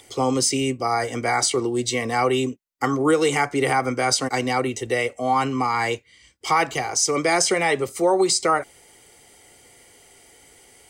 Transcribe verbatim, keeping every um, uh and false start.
diplomacy by Ambassador Luigi Einaudi. I'm really happy to have Ambassador Einaudi today on my podcast. So Ambassador Einaudi, before we start,